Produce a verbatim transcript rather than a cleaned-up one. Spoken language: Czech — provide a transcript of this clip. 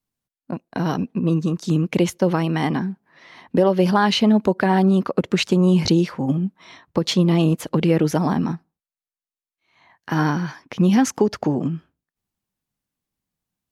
míním tím Kristova jména, bylo vyhlášeno pokání k odpuštění hříchů, počínajíc od Jeruzaléma. A kniha Skutků